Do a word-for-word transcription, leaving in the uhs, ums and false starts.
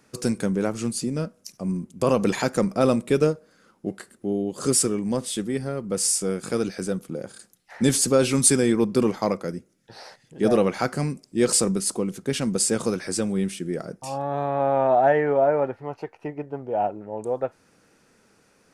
اورتن كان بيلعب جون سينا، قام ضرب الحكم قلم كده وك- وخسر الماتش بيها، بس خد الحزام في الاخر. نفسي بقى جون سينا يرد له الحركة دي، لا. يضرب الحكم يخسر بالسكواليفيكيشن بس ياخد الحزام ويمشي بيه عادي. اه ايوه ايوه، ده في ماتشات كتير جدا بيبقى الموضوع ده